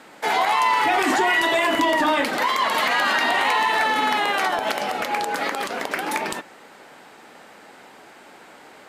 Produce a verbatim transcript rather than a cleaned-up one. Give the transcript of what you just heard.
Kevin's joining the band full time.